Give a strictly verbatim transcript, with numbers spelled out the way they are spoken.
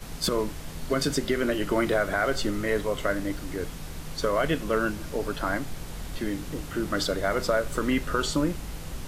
So once it's a given that you're going to have habits, you may as well try to make them good. So I did learn over time to improve my study habits. I, for me personally,